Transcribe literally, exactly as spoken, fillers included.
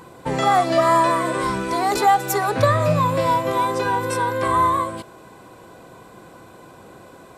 Deserve to die.